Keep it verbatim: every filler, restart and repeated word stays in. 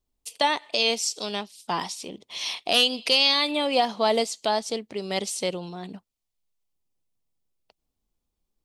Esta es una fácil. ¿En qué año viajó al espacio el primer ser humano?